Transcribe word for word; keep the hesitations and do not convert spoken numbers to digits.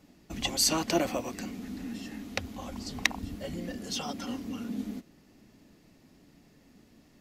Abicim sağ tarafa bakın. Abicim elime de sağ taraf var.